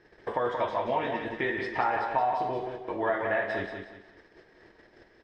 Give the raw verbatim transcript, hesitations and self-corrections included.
first, because I wanted it to fit as tight as possible, but where I could actually